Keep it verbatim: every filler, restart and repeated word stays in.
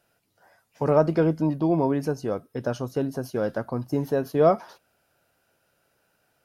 Horregatik egiten ditugu mobilizazioak, eta sozializazioa eta kontzientziazioa sustatzen dugu.